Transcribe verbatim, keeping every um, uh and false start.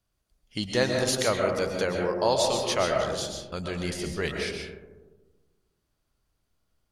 He then discovered that there were also charges underneath the bridge.